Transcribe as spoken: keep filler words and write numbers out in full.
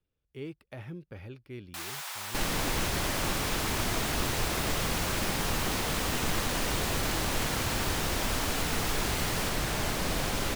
ایک اہم پہل کے لیے